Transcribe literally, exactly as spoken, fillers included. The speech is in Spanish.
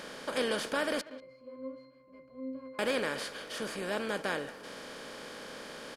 en los padres salesianos de Punta Arenas, su ciudad natal.